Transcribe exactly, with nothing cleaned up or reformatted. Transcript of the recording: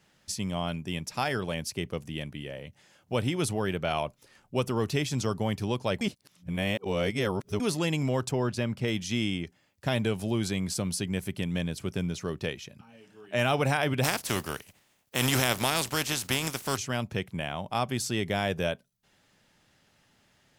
on the entire landscape of the N B A. What he was worried about, what the rotations are going to look like. And he was leaning more towards M K G kind of losing some significant minutes within this rotation. I agree. And I would, ha- I would have to agree. And you have Miles Bridges being the first round pick now, obviously a guy that